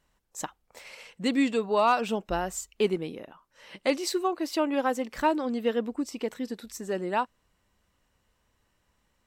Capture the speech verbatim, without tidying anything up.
Ça. Des bûches de bois, j'en passe, et des meilleures. Elle dit souvent que si on lui rasait le crâne, on y verrait beaucoup de cicatrices de toutes ces années-là.